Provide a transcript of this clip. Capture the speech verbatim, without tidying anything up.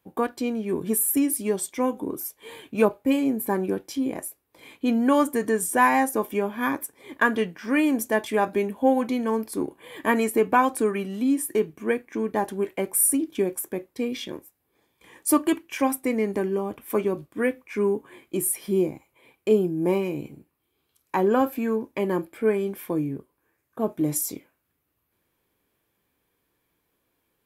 gotten you. He sees your struggles, your pains, and your tears. He knows the desires of your heart and the dreams that you have been holding on to, and is about to release a breakthrough that will exceed your expectations. So keep trusting in the Lord, for your breakthrough is here. Amen. I love you and I'm praying for you. God bless you.